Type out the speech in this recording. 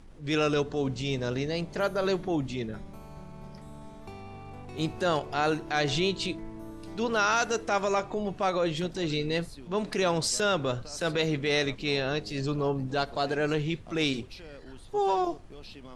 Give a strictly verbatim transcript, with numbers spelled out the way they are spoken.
Vila Leopoldina, ali na entrada da Leopoldina. Então, a, a gente do nada tava lá como pagode junto a gente, né? Vamos criar um samba, samba R B L, que antes o nome da quadra era Replay. Pô,